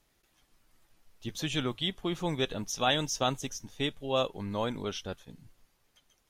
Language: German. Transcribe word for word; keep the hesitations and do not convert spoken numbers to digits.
Die Psychologieprüfung wird am zweiundzwanzigsten Februar um neun Uhr stattfinden.